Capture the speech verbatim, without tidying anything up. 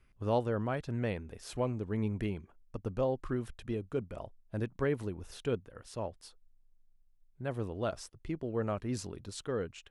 With all their might and main they swung the ringing beam, but the bell proved to be a good bell, and it bravely withstood their assaults. Nevertheless, the people were not easily discouraged.